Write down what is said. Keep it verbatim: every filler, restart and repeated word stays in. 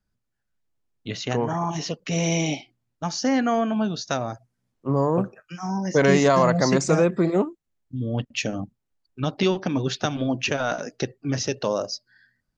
Yo decía, Como, no, ¿eso qué? No sé, no, no me gustaba. no, Porque, no, es pero que ¿y esta ahora cambiaste de música, opinión? mucho. No te digo que me gusta mucha, que me sé todas,